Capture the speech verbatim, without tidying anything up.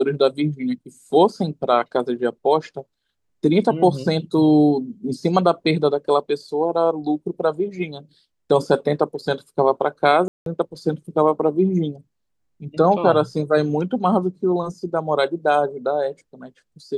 da Virgínia que fossem para a casa de aposta, trinta por Uhum. cento em cima da perda daquela pessoa era lucro para a Virgínia. Então, setenta por cento ficava para casa, trinta por cento ficava para a Virgínia. Então, cara, Então, assim, vai muito mais do que o lance da moralidade, da ética, né? Tipo, você